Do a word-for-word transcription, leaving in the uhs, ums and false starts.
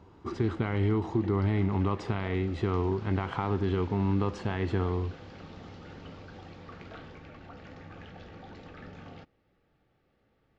zich daar heel goed doorheen, omdat zij zo, en daar gaat het dus ook om, omdat zij zo